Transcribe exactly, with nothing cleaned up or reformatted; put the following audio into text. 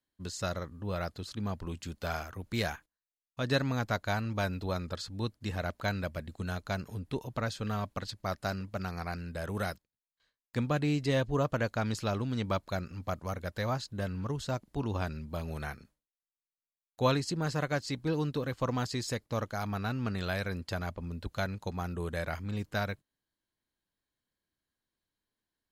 sebesar dua ratus lima puluh juta rupiah. Fajar mengatakan bantuan tersebut diharapkan dapat digunakan untuk operasional percepatan penanganan darurat. Gempa di Jayapura pada Kamis lalu menyebabkan empat warga tewas dan merusak puluhan bangunan. Koalisi Masyarakat Sipil untuk Reformasi Sektor Keamanan menilai rencana pembentukan Komando Daerah Militer